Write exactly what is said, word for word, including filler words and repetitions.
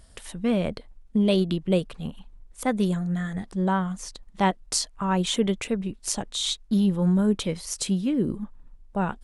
forbid, Lady Blakeney, said the young man at last, that I should attribute such evil motives to you, but